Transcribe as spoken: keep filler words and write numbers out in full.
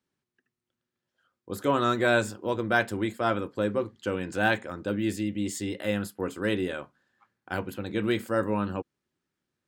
What's going on, guys? Welcome back to week five of the Playbook with Joey and Zach on W Z B C A M Sports Radio. I hope it's been a good week for everyone. Hope